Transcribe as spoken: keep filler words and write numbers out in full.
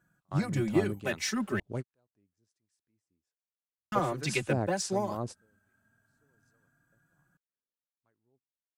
You do you. Let TruGreen come to get the best lawn.